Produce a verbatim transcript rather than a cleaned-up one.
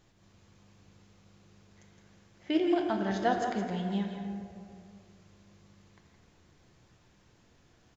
фильмы о гражданской войне